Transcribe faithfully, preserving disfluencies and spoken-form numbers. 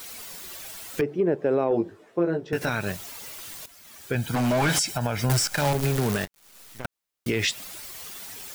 Pe tine te laud, fără încetare. Pentru mulți am ajuns ca o minune, dar ești